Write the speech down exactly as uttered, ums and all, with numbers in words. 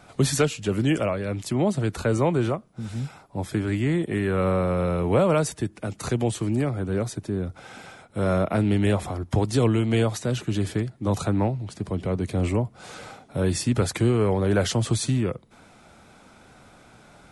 Oui, c'est ça, je suis déjà venu. Alors, il y a un petit moment, ça fait treize ans déjà, mm-hmm. en février. Et euh, ouais, voilà, c'était un très bon souvenir. Et d'ailleurs, c'était euh, un de mes meilleurs, enfin, pour dire le meilleur stage que j'ai fait d'entraînement. Donc, c'était pour une période de quinze jours euh, ici, parce que euh, on a eu la chance aussi... Euh,